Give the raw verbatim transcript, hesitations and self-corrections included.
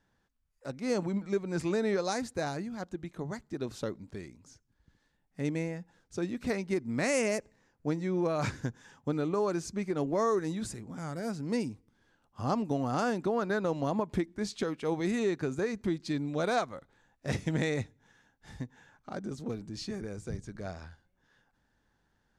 again, we live in this linear lifestyle. You have to be corrected of certain things. Amen. So you can't get mad when you uh, when the Lord is speaking a word and you say, wow, that's me. I'm going, I ain't going there no more. I'm going to pick this church over here because they preaching whatever. Amen. I just wanted to share that, say to God.